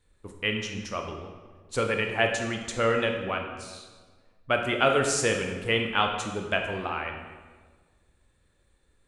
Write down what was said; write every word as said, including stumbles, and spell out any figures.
of engine trouble, so that it had to return at once. But the other seven came out to the battle line.